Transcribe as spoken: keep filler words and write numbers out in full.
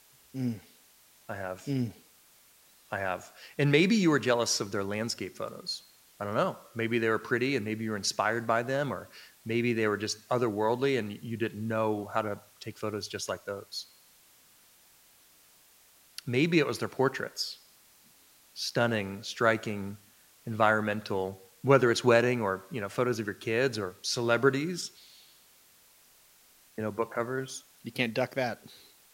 Mm. I have. Mm. I have. And maybe you were jealous of their landscape photos. I don't know. Maybe they were pretty and maybe you were inspired by them, or maybe they were just otherworldly and you didn't know how to take photos just like those. Maybe it was their portraits. Stunning, striking, environmental, whether it's wedding or, you know, photos of your kids or celebrities, you know, book covers. You can't duck that.